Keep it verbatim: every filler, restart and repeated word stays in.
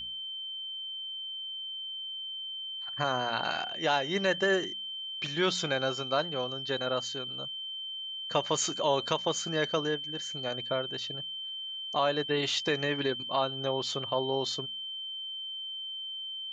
Ha, ya yine de biliyorsun en azından ya onun jenerasyonunu. Kafası o kafasını yakalayabilirsin yani kardeşini. Ailede işte ne bileyim anne olsun, hala olsun.